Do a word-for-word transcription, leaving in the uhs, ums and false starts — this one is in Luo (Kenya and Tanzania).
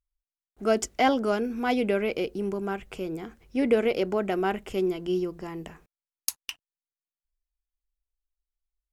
Got Elgon, ma yudore e Imbo mar Kenya, yudore e border mar Kenya gi Uganda.